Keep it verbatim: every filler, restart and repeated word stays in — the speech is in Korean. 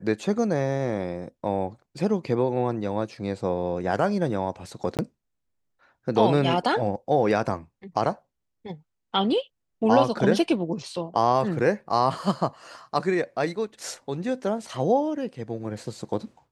네, 최근에 어 새로 개봉한 영화 중에서 야당이라는 영화 봤었거든? 어, 너는 야당? 어, 어, 야당 응, 알아? 응. 아니? 아, 몰라서 그래? 검색해보고 있어. 아, 응. 그래? 아, 아, 그래. 아, 이거 언제였더라? 사월에 개봉을 했었거든?